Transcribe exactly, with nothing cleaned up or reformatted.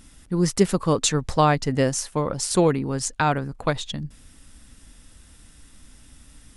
It was difficult to reply to this, for a sortie was out of the question.